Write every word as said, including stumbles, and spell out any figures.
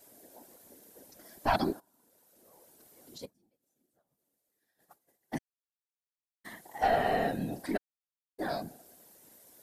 Pardon. Euh,